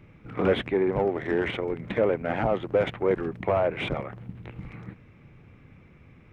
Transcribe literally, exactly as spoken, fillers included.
Let's get him over here so we can tell him. Now, how's the best way to reply to Seller?